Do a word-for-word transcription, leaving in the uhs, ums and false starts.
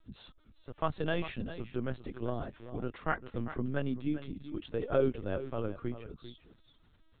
The fascinations of domestic life would attract them from many duties which they owe to their fellow creatures.